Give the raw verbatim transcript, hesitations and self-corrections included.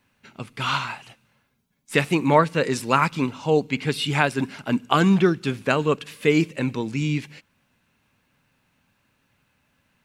of God. See, I think Martha is lacking hope because she has an, an underdeveloped faith and belief